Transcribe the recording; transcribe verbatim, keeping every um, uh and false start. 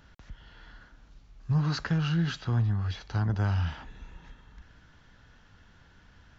ну расскажи что нибудь тогда